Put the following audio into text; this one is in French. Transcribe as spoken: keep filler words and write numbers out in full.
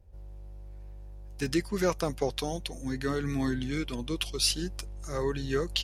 Des découvertes importantes ont également eu lieu dans d'autres sites à Holyoke